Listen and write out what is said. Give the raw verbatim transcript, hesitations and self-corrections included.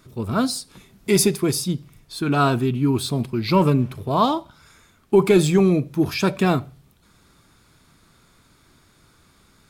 province. Et cette fois-ci, cela avait lieu au centre Jean vingt-trois. Occasion pour chacun